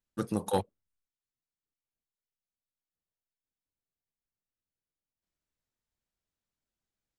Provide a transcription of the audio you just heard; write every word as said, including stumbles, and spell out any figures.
بتنقّاه.